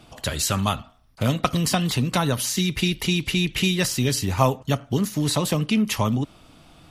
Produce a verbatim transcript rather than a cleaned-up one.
國際新聞。響北京申請加入 C P T P P 一事嘅時候，日本副首相兼財務